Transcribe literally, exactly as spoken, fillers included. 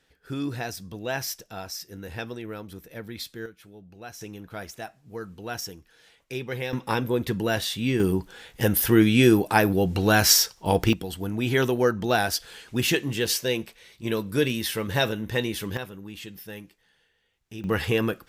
who has blessed us in the heavenly realms with every spiritual blessing in Christ. That word blessing. Abraham, I'm going to bless you, and through you, I will bless all peoples. When we hear the word bless, we shouldn't just think, you know, goodies from heaven, pennies from heaven. We should think Abrahamic